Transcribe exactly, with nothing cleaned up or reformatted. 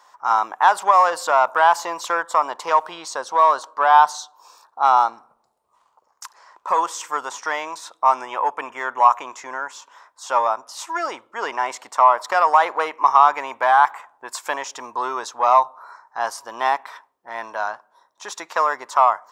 um, as well as uh, brass inserts on the tailpiece, as well as brass um, posts for the strings on the open-geared locking tuners. So uh, it's a really, really nice guitar. It's got a lightweight mahogany back that's finished in blue as well as the neck, and uh, just a killer guitar.